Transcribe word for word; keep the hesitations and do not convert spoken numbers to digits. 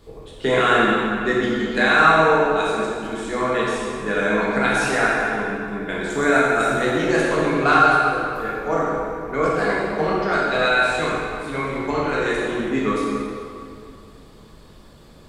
che hanno debilitado las instituciones de la democracia en, en Venezuela, las medidas contempladas por el órgano no están en contra de la nación, sino en contra de estos individuos.